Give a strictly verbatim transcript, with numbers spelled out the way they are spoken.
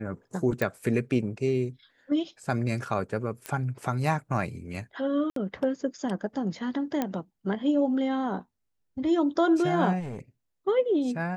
แบบครูจากฟิลิปปินส์ที่วิสำเนียงเขาจะแบบฟังฟังยากหน่อยอย่างเงี้ยเธอเธอศึกษากับต่างชาติตั้งแต่แบบมัธยมเลยอะมัธยมต้นด้วยใช่อะเฮ้ยใช่